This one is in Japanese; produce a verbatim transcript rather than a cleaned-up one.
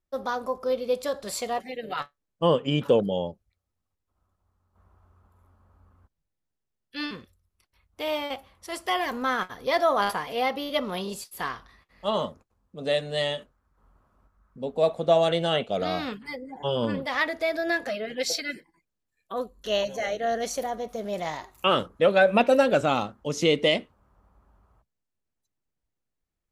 バンコク入りでちょっと調べるわ。うん、いいと思うん。で、そしたらまあ、宿はさ、エアビーでもいいしさ。う。うん。もう全然、僕はこだわりないかうら。ん。で、うん。で、うんである程度なんかいろいろ調べ、オッケー。じゃあいろいろ調べてみる。うん。了解。またなんかさ、教えて。